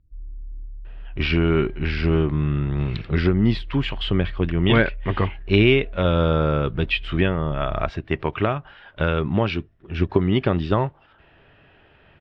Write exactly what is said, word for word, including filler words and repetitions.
Je, je, je mise tout sur ce mercredi au milk. Ouais, d'accord. Et euh, bah, tu te souviens, à, à cette époque-là, euh, moi, je, je communique en disant